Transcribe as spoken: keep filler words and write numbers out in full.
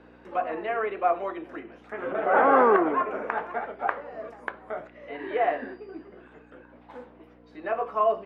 And narrated by Morgan Freeman. And yet, she never calls me